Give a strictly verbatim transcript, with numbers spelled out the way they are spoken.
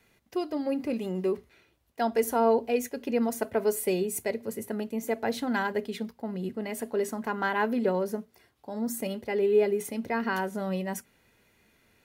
Tudo muito lindo. Então, pessoal, é isso que eu queria mostrar pra vocês. Espero que vocês também tenham se apaixonado aqui junto comigo, né? Essa coleção tá maravilhosa. Como sempre, a Lili e a Alice sempre arrasam aí nas